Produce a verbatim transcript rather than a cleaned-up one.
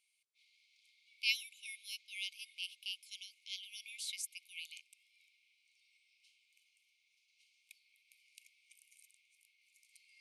তেওঁৰ ধৰ্মই পৰাধীন দেশকেইখনক আলোড়নৰ সৃষ্টি কৰিলে।